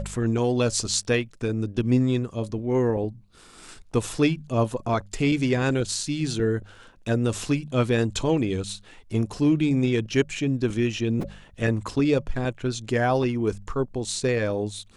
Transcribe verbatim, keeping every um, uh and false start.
for no less a stake than the dominion of the world, the fleet of Octavianus Caesar and the fleet of Antonius, including the Egyptian division and Cleopatra's galley with purple sails,